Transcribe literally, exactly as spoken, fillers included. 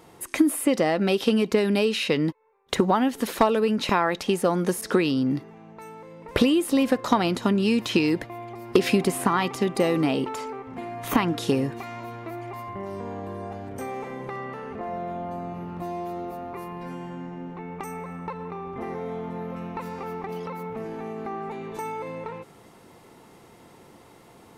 Consider making a donation to one of the following charities on the screen. Please leave a comment on YouTube if you decide to donate. Thank you.